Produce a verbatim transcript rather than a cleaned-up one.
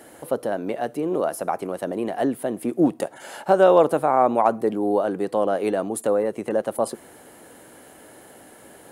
مئة وسبعة وثمانين ألفا في أوت. هذا وارتفع معدل البطالة إلى مستويات ثلاثة فاصلة